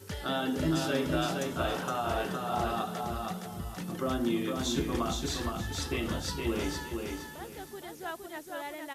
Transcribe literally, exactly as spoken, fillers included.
And inside that I had uh, a brand new Supermax stainless blade.